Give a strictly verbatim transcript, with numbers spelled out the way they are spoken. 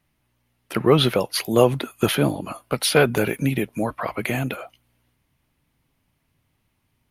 The Roosevelts loved the film but said that it needed more propaganda.